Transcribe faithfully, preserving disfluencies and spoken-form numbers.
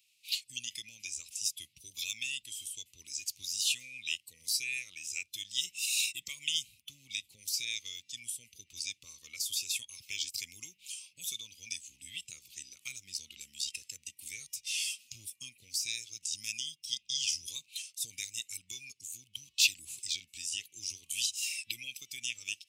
Uniquement des artistes programmés, que ce soit pour les expositions, les concerts, les ateliers. Et parmi tous les concerts qui nous sont proposés par l'association Arpège et Trémolo, on se donne rendez-vous le huit avril à la Maison de la Musique à Cap Découverte pour un concert d'Imani qui y jouera son dernier album Voodoo Cello. Et j'ai le plaisir aujourd'hui de m'entretenir avec